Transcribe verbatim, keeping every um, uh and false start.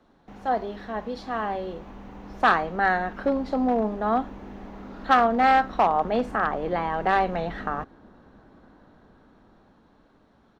สวัสดีค่ะพี่ชัยสายมาครึ่งชั่วโมงเนาะคราวหน้าขอไม่สายแล้วได้ไหมคะ